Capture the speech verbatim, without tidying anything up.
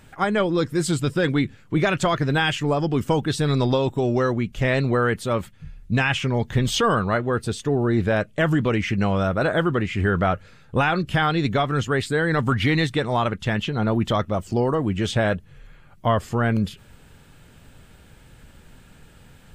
I know, look, this is the thing. We we got to talk at the national level, but we focus in on the local where we can, where it's of national concern, right, where it's a story that everybody should know about, everybody should hear about. Loudoun County, the governor's race there. You know, Virginia's getting a lot of attention. I know we talked about Florida. We just had our friend